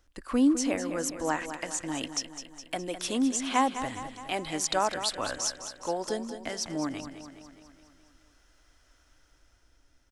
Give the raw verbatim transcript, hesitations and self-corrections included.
The queen's hair was black as night, and the king's had been, and his daughter's was, golden as morning.